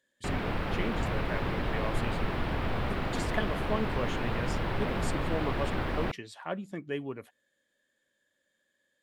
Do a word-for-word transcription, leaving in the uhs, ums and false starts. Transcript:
some changes that have happened over the offseason. Just kind of a fun question, I guess. Thinking of some former Husker coaches, how do you think they would have